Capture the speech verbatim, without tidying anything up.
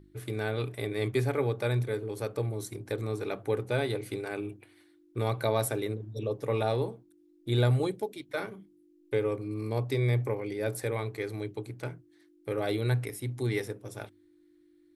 Al final en- empieza a rebotar entre los átomos internos de la puerta y al final no acaba saliendo del otro lado. Y la muy poquita, pero no tiene probabilidad cero, aunque es muy poquita, pero hay una que sí pudiese pasar.